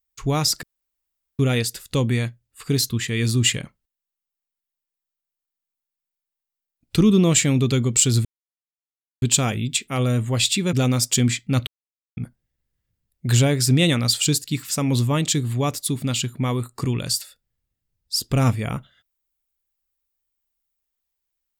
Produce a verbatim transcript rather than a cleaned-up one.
łaskę, która jest w Tobie w Chrystusie Jezusie. Trudno się do tego przyzwyczaić, ale właściwe dla nas czymś naturalnym. Grzech zmienia nas wszystkich w samozwańczych władców naszych małych królestw. Sprawia,